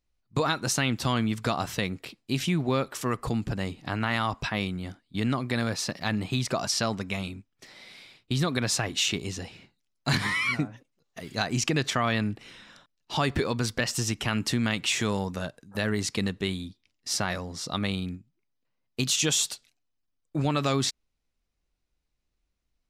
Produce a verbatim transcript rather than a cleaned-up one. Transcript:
But at the same time, you've got to think, if you work for a company and they are paying you, you're not going to, and he's got to sell the game, he's not going to say shit, is he? No. He's going to try and hype it up as best as he can to make sure that there is going to be sales. I mean, it's just one of those